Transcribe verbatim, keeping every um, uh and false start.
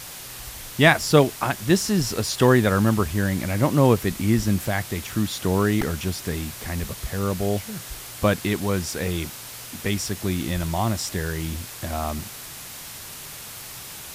Yeah, so uh, this is a story that I remember hearing, and I don't know if it is in fact a true story or just a kind of a parable, sure. but it was a basically in a monastery. Um,